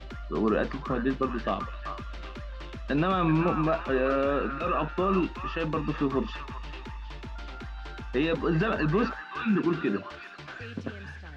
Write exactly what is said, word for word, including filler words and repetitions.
ورئاسة المخدرات برضه صعبة. انما م... م... آه، دوري ابطال شايف برضه فيه فرصة. هي ب- الزم- البص نقول كده